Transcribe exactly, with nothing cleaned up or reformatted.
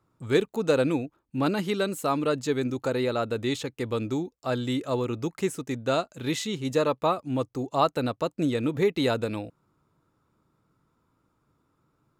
ವೆರ್ಕುದರನು ಮನಹಿಲನ್ ಸಾಮ್ರಾಜ್ಯವೆಂದು ಕರೆಯಲಾದ ದೇಶಕ್ಕೆ ಬಂದು, ಅಲ್ಲಿ ಅವರು ದುಃಖಿಸುತ್ತಿದ್ದ ರಿಷಿ ಹಿಜರಪಾ ಮತ್ತು ಆತನ ಪತ್ನಿಯನ್ನು ಭೇಟಿಯಾದನು.